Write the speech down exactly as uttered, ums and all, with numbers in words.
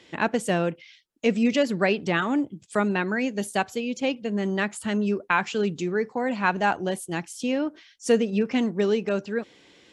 episode, if you just write down from memory the steps that you take, then the next time you actually do record, have that list next to you so that you can really go through